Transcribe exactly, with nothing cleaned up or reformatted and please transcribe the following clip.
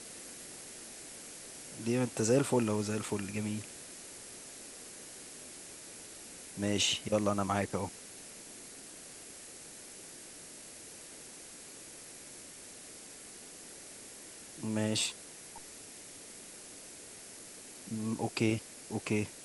دي ما انت زي الفل اهو، زي الفل، جميل. ماشي يلا انا معاك اهو. ماشي. مم، اوكي. اوكي.